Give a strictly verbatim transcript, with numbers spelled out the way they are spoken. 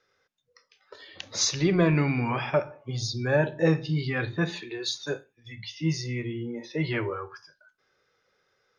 Sliman U Muḥ yezmer ad iger taflest deg Tiziri Tagawawt.